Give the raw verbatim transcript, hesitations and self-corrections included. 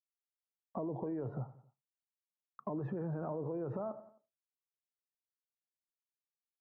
alıkoyuyorsa, alışverişin seni alıkoyuyorsa